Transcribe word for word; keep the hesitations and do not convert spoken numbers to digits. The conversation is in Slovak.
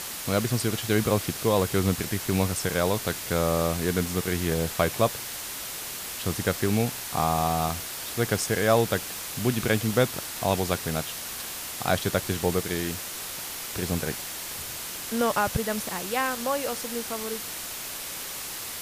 No ja by som si určite vybral fitko, ale keď sme pri tých filmoch a seriáloch, tak uh, jeden z dobrých je Fight Club, čo sa týka filmu. A čo sa týka seriálu, tak buď Breaking Bad, alebo Zaklinač. A ešte taktiež bol dobrý Prison Break. No a pridám sa aj ja, môj osobný favorit